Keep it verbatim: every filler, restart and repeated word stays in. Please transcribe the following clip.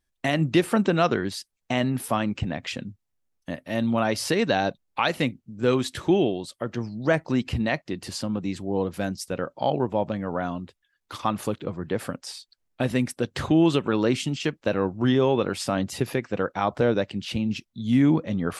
and different than others and find connection. And when I say that, I think those tools are directly connected to some of these world events that are all revolving around conflict over difference. I think the tools of relationship that are real, that are scientific, that are out there, that can change you and your